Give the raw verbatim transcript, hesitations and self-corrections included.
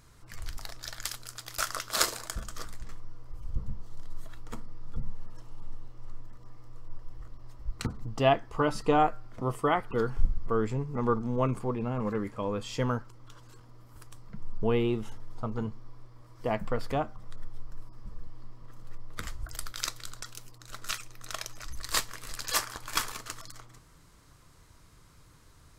Dak Prescott refractor version, number one forty-nine, whatever you call this, shimmer, wave, something, Dak Prescott.